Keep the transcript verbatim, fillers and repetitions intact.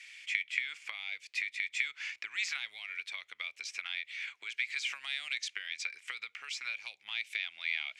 two two five two two two. The reason I wanted to talk about this tonight was because from my own experience, for the person that helped my family out,